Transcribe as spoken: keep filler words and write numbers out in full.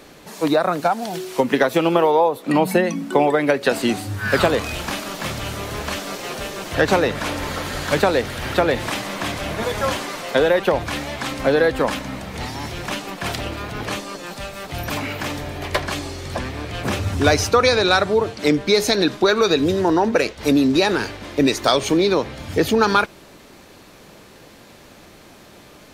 Pues ya arrancamos. Complicación número dos, no sé cómo venga el chasis. Échale. Échale. Échale. Échale. Es derecho. Es derecho. La historia del Arbor empieza en el pueblo del mismo nombre, en Indiana, en Estados Unidos. Es una marca